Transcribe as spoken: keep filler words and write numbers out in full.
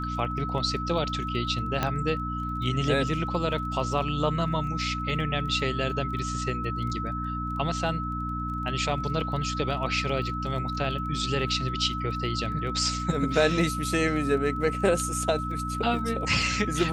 farklı bir konsepti var Türkiye içinde. Hem de yenilebilirlik evet. olarak pazarlanamamış en önemli şeylerden birisi senin dediğin gibi. Ama sen hani şu an bunları konuştukça ben aşırı acıktım ve muhtemelen üzülerek şimdi bir çiğ köfte yiyeceğim biliyor musun? Ben de hiçbir şey yemeyeceğim. Ekmek arası sandviç yapacağım. Bizi